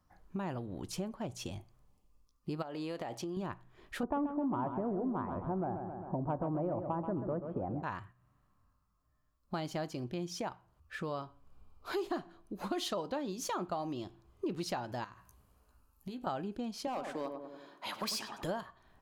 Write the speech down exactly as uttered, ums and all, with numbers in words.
卖了五千块钱。李宝莉有点惊讶，说当初马学武买他们恐怕都没有花这么多钱吧。万小景便笑说，哎呀，我手段一向高明，你不晓得啊？李宝莉便笑说，哎，我晓得，